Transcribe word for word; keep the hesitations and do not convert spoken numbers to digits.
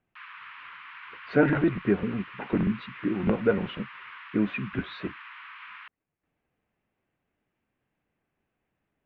Saint-Gervais-du-Perron est une commune située au nord d'Alençon et au sud de Sées.